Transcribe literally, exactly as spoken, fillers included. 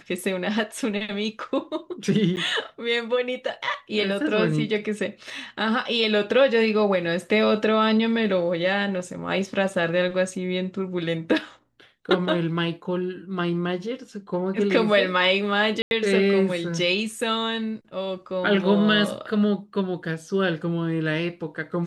que sé, una Hatsune Miku Sí, bien bonita. Ah, y el esa es otro, sí, bonita. yo qué sé. Ajá, y el otro, yo digo, bueno, este otro año me lo voy a, no sé, me voy a disfrazar de algo así bien turbulento. Como el Michael, Mike Myers, ¿cómo que Es le como el dice? Mike Myers o como el Eso. Jason o Algo más como... como, como casual, como de la época,